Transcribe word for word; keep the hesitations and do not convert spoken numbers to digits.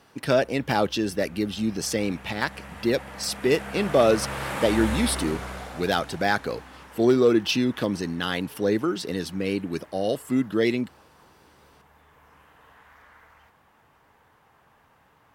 cut in pouches that gives you the same pack, dip, spit, and buzz that you're used to without tobacco. Fully Loaded Chew comes in nine flavors and is made with all food grade ingredients.